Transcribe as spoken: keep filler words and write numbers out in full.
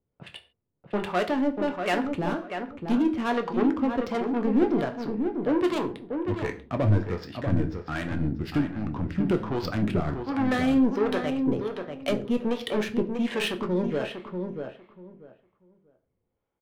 Und heute heißt das ganz klar, digitale Grundkompetenzen gehören dazu. Unbedingt. Okay, aber heißt das, ich kann jetzt einen bestimmten Computerkurs einklagen? Nein, so direkt nicht. Es geht nicht um spezifische Kurse.